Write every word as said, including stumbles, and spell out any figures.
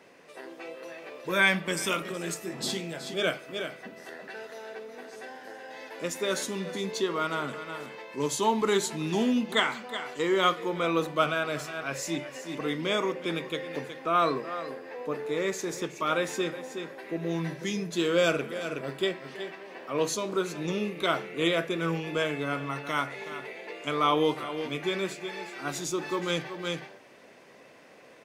Voy a empezar con este chinga. Mira, mira. Este es un pinche banana. Los hombres nunca deben a comer los bananas así. Primero tienen que cortarlo, porque ese se parece como un pinche verga, ¿ok? A los hombres nunca deben tener un verga en la cara, en la boca, ¿me entiendes? Así se come, come